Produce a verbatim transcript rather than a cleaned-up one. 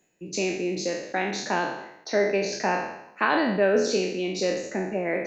Championship, French Cup, Turkish Cup. How did those championships compare